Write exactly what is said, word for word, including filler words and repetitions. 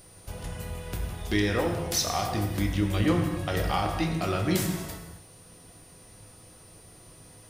Pero sa ating video ngayon ay ating alamin